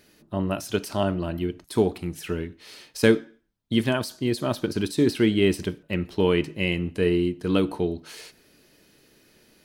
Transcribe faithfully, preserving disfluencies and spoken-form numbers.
on that sort of timeline you were talking through. So you've now, you've now spent sort of two or three years sort of employed in the, the local